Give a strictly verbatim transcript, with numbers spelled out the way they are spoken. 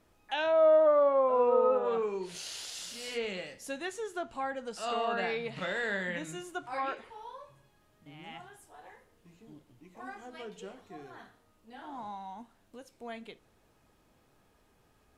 Oh! Oh shit! So this is the part of the story. Oh, that burn. This is the part. Are you cold? Nah. You want a sweater? You can. You can or have my jacket. No. Aww. Let's blanket.